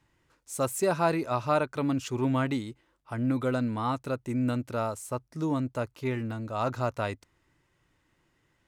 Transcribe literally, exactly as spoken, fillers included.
ಸಸ್ಯಾಹಾರಿ ಆಹಾರಕ್ರಮನ್ ಶುರುಮಾಡಿ ಹಣ್ಣುಗಳನ್ ಮಾತ್ರ ತಿಂದ್ ನಂತ್ರ ಸತ್ಲು ಅಂತ ಕೇಳ್ ನಂಗ್ ಆಘಾತ ಆಯ್ತು.